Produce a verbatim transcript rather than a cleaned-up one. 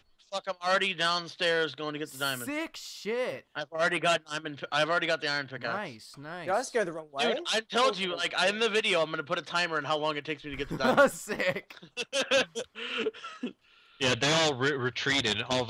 Fuck! I'm already downstairs going to get the diamond. Sick shit. I've already got diamond. I've already got the iron pickaxe. Nice, nice. You guys go the wrong way. Dude, I told you, like, in the video, I'm gonna put a timer on how long it takes me to get the diamond. Sick. Yeah, they all re retreated. All of